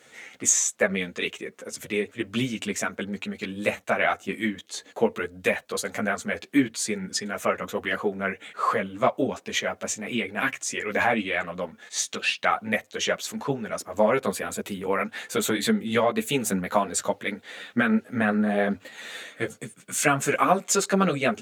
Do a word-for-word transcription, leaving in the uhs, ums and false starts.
Det stämmer ju inte riktigt. Alltså för, det, för det blir till exempel mycket, mycket lättare att ge ut corporate debt och sen kan den som har gett ut sin, sina företagsobligationer själva återköpa sina egna aktier. Och det här är ju en av de största nettoköpsfunktionerna som har varit de senaste tio åren. Så, så, så ja, det finns en mekanisk koppling. Men, men eh, framför allt så ska man nog egentligen